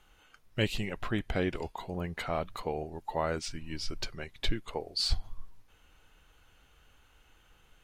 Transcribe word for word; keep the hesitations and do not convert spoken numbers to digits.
Making a prepaid or calling card call requires the user to make two calls.